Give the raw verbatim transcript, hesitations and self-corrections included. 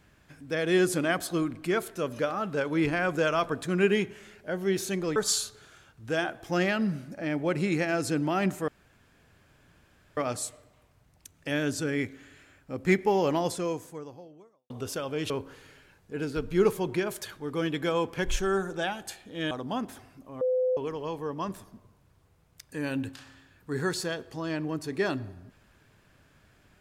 That is an absolute gift of God, that we have that opportunity every single year, that plan and what he has in mind for us as a, a people and also for the whole world, the salvation. So it is a beautiful gift. We're going to go picture that in about a month or a little over a month and rehearse that plan once again.